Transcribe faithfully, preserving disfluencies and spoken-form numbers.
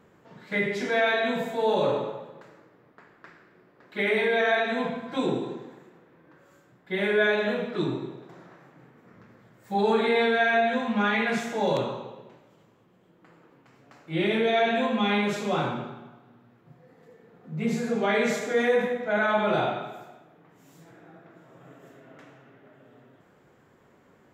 H value four, K value two, K value two, four A value minus four, A value minus one. This is y square parabola.